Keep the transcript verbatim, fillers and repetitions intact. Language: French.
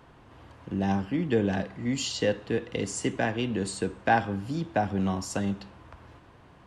La rue de la Huchette est séparée de ce parvis par une enceinte.